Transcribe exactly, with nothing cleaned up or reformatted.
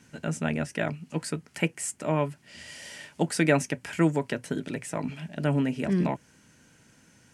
En sån här ganska, också text av, också ganska provokativ liksom. Där hon är helt mm. naken.